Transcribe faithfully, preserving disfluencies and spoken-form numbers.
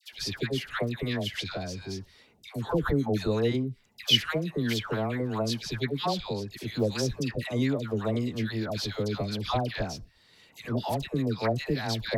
specific strengthening exercises incorporate mobility and strengthen your surrounding run-specific muscles if you have listened to any of the running injury episodes on this podcast. An often neglected aspect